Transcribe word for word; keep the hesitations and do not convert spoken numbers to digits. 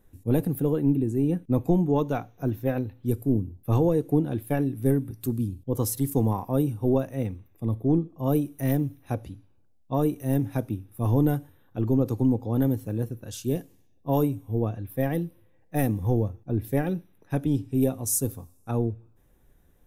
ولكن في اللغة الإنجليزية نقوم بوضع الفعل يكون، فهو يكون الفعل verb to be وتصريفه مع I هو am، فنقول I am happy. I am happy، فهنا الجملة تكون مكونة من ثلاثة أشياء. I هو الفاعل، am هو الفعل، happy هي الصفة أو